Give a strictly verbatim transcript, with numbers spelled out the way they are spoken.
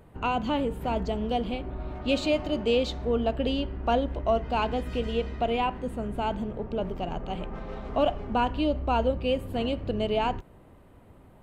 आधा हिस्सा जंगल है। ये क्षेत्र देश को लकड़ी, पल्प और कागज़ के लिए पर्याप्त संसाधन उपलब्ध कराता है और बाकी उत्पादों के संयुक्त निर्यात